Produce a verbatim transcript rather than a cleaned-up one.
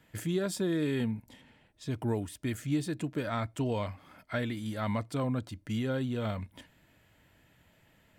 Fia se se gross pe fia se tupe atoa aile I amatau na tipia ia